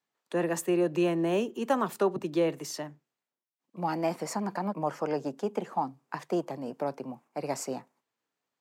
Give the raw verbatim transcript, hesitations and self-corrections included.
Το εργαστήριο ντι εν έι ήταν αυτό που την κέρδισε. Μου ανέθεσαν να κάνω μορφολογική τριχών. Αυτή ήταν η πρώτη μου εργασία.